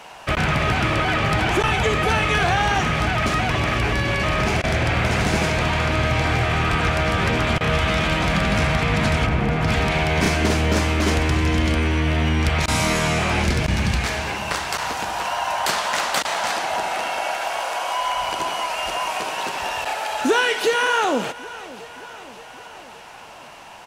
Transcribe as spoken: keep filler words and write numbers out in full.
Can you bang your head? Thank you!